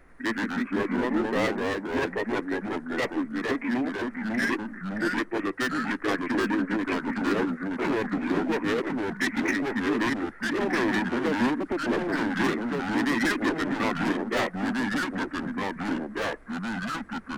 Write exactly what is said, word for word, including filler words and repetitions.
L'individualismo è stato raggiunto e depois até indicar que o indicado é uma pessoa correta, um objetivo correto, e é uma organização da população brasileira. Deveria ter terminado de andar, deveria ter terminado de andar, deveria ter